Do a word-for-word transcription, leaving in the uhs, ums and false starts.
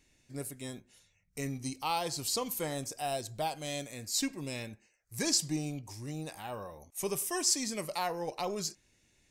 significant in the eyes of some fans as Batman and Superman, this being Green Arrow. For the first season of Arrow, I was